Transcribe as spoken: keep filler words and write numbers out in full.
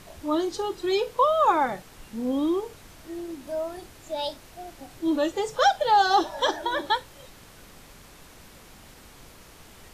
One, two, three, four. Um, um dois, três, quatro. Um, dois, três, quatro.